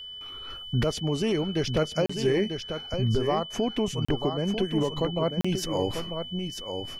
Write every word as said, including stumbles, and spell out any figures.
Das Museum der Stadt Alzey bewahrt Fotos und Dokumente über Konrad Nies auf.